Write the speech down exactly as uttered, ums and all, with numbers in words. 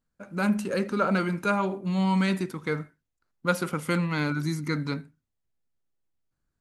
ده انت قالت له لا انا بنتها وماما ماتت وكده. بس في الفيلم لذيذ جدا.